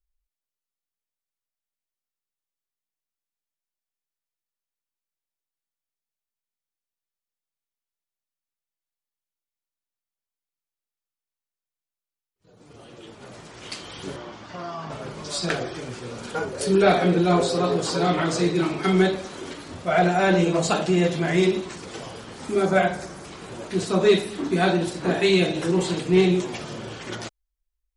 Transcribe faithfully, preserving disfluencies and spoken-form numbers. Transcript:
بسم الله الحمد لله والصلاة والسلام على سيدنا محمد وعلى آله وصحبه أجمعين. ما بعد، نستضيف في هذه الافتتاحية لدروس الاثنين